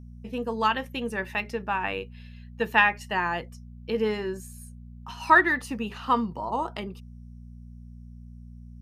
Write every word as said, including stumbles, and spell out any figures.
I think a lot of things are affected by the fact that it is harder to be humble and